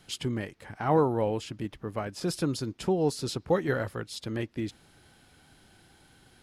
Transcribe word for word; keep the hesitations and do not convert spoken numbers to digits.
to make. Our role should be to provide systems and tools to support your efforts to make these